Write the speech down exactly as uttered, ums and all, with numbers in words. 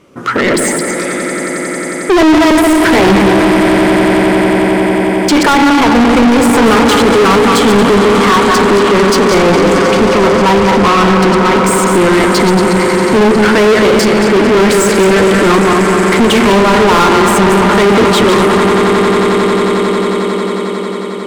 Prayers. Then let us pray. Dear God in heaven, thank you so much for the opportunity we have to be here today with people of like mind and like spirit, and we pray that your spirit will control our lives, and we pray that you will